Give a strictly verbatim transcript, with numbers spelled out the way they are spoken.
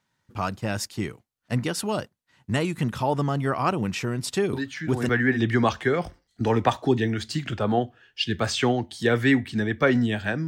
Podcast Q. And guess what? Now you can call them on your auto insurance too. Les études ont évalué les biomarqueurs dans le parcours diagnostic, notamment chez les patients qui avaient ou qui n'avaient pas une I R M.